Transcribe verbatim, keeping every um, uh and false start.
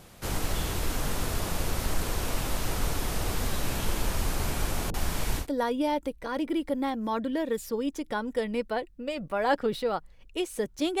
तलाइयै ते कारीगरी कन्नै माड्यूलर रसोई च कम्म करने पर में बड़ा खुश होआ। एह् सच्चें गै इक नमीं दुनिया खोह्ल्ली दिंदा ऐ।